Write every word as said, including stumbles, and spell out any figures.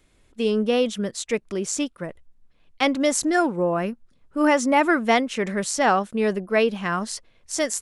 the engagement strictly secret, and Miss Milroy, who has never ventured herself near the great house since